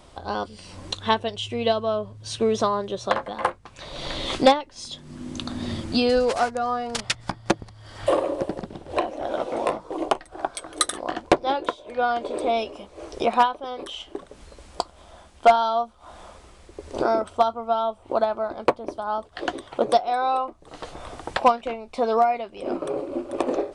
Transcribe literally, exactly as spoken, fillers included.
um, half inch street elbow screws on just like that. Next, you are going, back that up a little more. Next, you're going to take your half inch valve, or flopper valve, whatever, impetus valve, with the arrow pointing to the right of you.